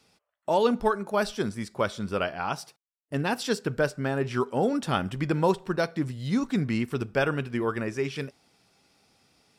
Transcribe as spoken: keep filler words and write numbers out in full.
All important questions, these questions that I asked, and that's just to best manage your own time, to be the most productive you can be for the betterment of the organization